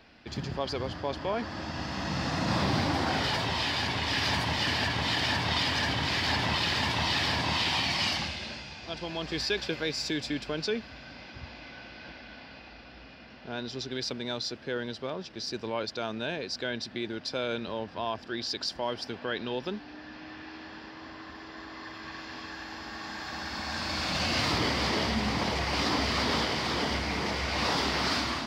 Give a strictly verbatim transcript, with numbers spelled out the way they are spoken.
two two five steps pass by. That's one one two six with base two two twenty. And there's also going to be something else appearing as well. As you can see the lights down there. It's going to be the return of R three sixty-five to the Great Northern.